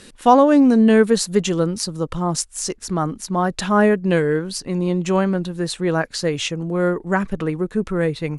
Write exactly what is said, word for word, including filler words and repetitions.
Following the nervous vigilance of the past six months, my tired nerves, in the enjoyment of this relaxation, were rapidly recuperating.